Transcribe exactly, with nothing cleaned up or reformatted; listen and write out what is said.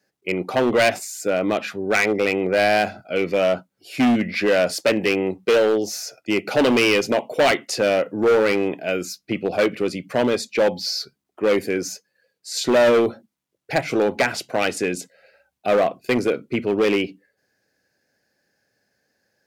in Congress, uh, much wrangling there over huge uh, spending bills. The economy is not quite uh, roaring as people hoped or as he promised. Jobs growth is slow. Petrol or gas prices are up, things that people really